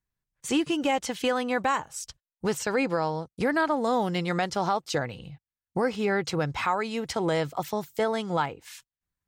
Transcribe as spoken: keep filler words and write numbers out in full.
so you can get to feeling your best. With Cerebral, you're not alone in your mental health journey. We're here to empower you to live a fulfilling life.